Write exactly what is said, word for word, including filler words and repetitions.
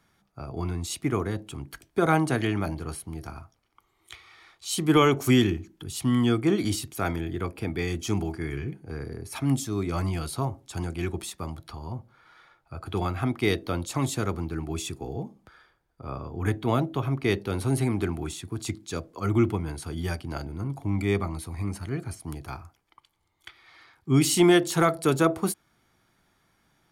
오는 십일월에 좀 특별한 자리를 만들었습니다. 십일월 구일, 또 십육일, 이십삼일 이렇게 매주 목요일 삼 주 연이어서 저녁 일곱 시 반부터 그동안 함께했던 청취자 여러분들 모시고 오랫동안 또 함께했던 선생님들 모시고 직접 얼굴 보면서 이야기 나누는 공개 방송 행사를 갖습니다. 의심의 철학저자 포스